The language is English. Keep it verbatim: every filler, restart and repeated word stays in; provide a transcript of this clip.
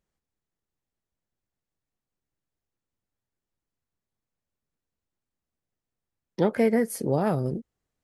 Okay, that's wow.